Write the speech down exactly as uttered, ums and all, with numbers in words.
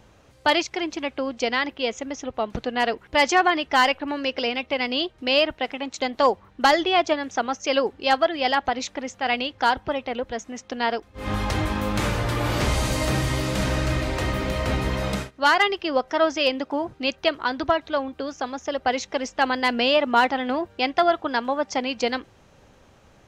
పరిష్కరించినట్టు జనానికి ఎస్ఎంఎస్లు పంపుతున్నారు. ప్రజావాణి కార్యక్రమం మీకు లేనట్టేనని మేయర్ ప్రకటించడంతో బల్దియా జనం సమస్యలు ఎవరు ఎలా పరిష్కరిస్తారని కార్పొరేటర్లు ప్రశ్నిస్తున్నారు. వారానికి ఒక్కరోజే ఎందుకు నిత్యం అందుబాటులో ఉంటూ సమస్యలు పరిష్కరిస్తామన్న మేయర్ మాటలను ఎంతవరకు నమ్మవచ్చని జనం